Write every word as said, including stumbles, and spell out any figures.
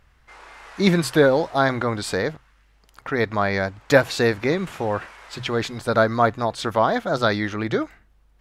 Even still, I'm going to save. Create my uh, death save game for situations that I might not survive, as I usually do.